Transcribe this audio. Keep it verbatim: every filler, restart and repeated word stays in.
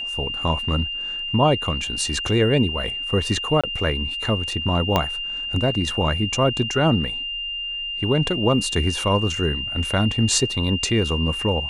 thought Halfman. My conscience is clear anyway, for it is quite plain he coveted my wife, and that is why he tried to drown me. He went at once to his father's room and found him sitting in tears on the floor.